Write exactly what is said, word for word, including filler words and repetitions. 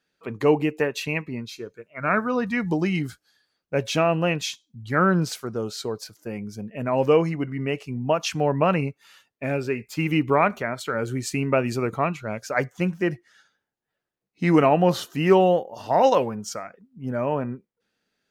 and go get that championship. And, and I really do believe that John Lynch yearns for those sorts of things. And, and although he would be making much more money as a T V broadcaster, as we've seen by these other contracts, I think that he would almost feel hollow inside, you know, and